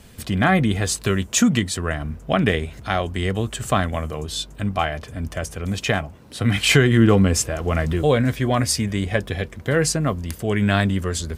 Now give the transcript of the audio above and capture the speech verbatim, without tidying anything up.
fifty ninety has thirty-two gigs of RAM. One day, I'll be able to find one of those and buy it and test it on this channel. So make sure you don't miss that when I do. Oh, and if you want to see the head-to-head comparison of the forty ninety versus the